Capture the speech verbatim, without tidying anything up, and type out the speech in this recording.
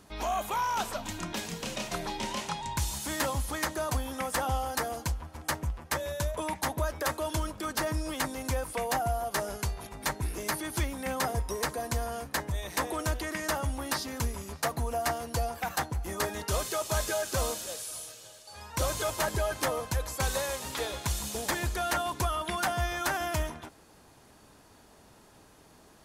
Excelente. Ubícalo.